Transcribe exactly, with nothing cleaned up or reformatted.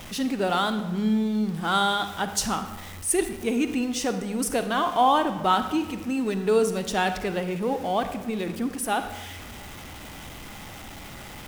session के दौरान हम्म, हाँ, अच्छा, सिर्फ यही तीन शब्द यूज़ करना और बाकी कितनी विंडोज़ में चैट कर रहे हो और कितनी लड़कियों के साथ